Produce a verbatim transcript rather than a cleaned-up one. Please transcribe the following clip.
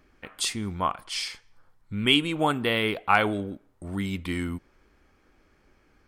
too much. Maybe one day I will redo